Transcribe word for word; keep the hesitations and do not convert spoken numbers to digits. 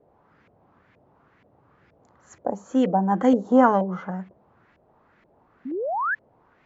спасибо надоело уже